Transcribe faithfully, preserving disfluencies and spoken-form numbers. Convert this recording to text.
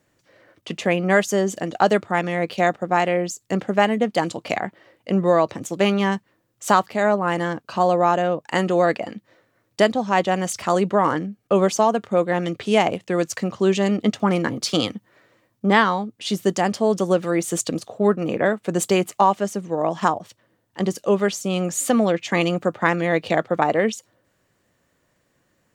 to train nurses and other primary care providers in preventative dental care in rural Pennsylvania, South Carolina, Colorado, and Oregon. Dental hygienist Kelly Braun oversaw the program in P A through its conclusion in twenty nineteen. Now, she's the Dental Delivery Systems Coordinator for the state's Office of Rural Health and is overseeing similar training for primary care providers.